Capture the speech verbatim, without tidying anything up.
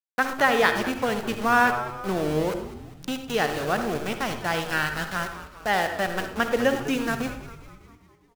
ตั้งใจอยากให้พี่เฟิร์นคิดว่าหนูขี้เกียจหรือว่าหนูไม่ใส่ใจงานนะคะแต่แต่มันมันเป็นเรื่องจริงนะพี่